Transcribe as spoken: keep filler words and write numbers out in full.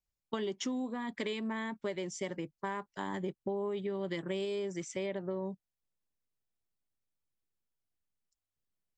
con lechuga, crema, pueden ser de papa, de pollo, de res, de cerdo.